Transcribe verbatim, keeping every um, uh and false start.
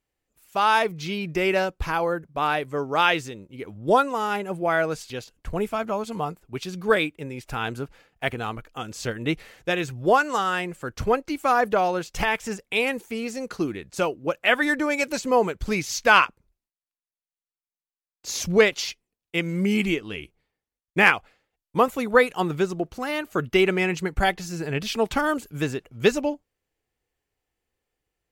five G data powered by Verizon. You get one line of wireless, just twenty-five dollars a month, which is great in these times of economic uncertainty. That is one line for twenty-five dollars, taxes and fees included. So whatever you're doing at this moment, please stop. Switch immediately. Now, monthly rate on the Visible plan for data management practices and additional terms, visit Visible